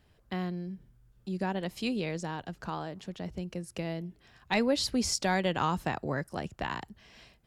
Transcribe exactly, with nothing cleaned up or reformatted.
and you got it a few years out of college, which I think is good. I wish we started off at work like that.